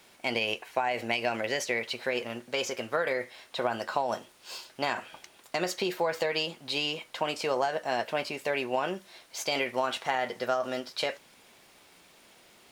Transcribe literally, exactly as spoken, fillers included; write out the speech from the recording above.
and a five megohm resistor to create a basic inverter to run the colon. Now, M S P four thirty G twenty-two thirty-one, standard launchpad development chip.